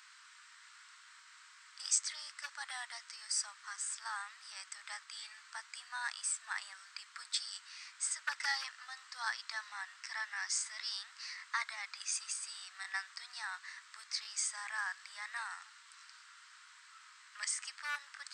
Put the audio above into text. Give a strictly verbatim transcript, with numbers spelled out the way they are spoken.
Istri kepada Datu Yusof Haslam yaitu Datin Fatimah Ismail dipuji sebagai mentua idaman kerana sering ada di sisi menantunya Putri Sarah Liana. Meskipun Putri